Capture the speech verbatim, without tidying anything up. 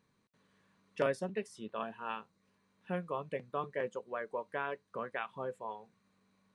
在新的時代下，香港定當繼續為國家改革開放